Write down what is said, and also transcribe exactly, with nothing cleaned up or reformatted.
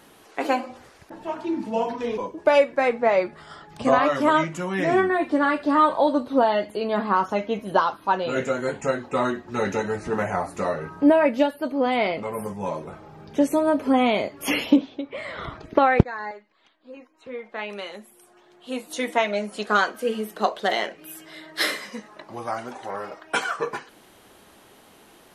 Okay. Fucking vlog me. Babe, babe, babe. Can no, I count? What are you doing? No, no, no. Can I count all the plants in your house? Like, it's that funny. No, don't go, don't, don't, no, don't go through my house, don't. No, just the plants. Not on the vlog. Just on the plants. Sorry, guys. He's too famous. He's too famous. You can't see his pot plants. Was I in the corner?